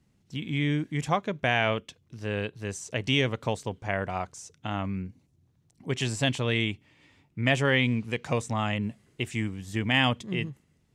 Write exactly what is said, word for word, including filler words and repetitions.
You you talk about the this idea of a coastal paradox, um, which is essentially measuring the coastline. If you zoom out, mm-hmm. it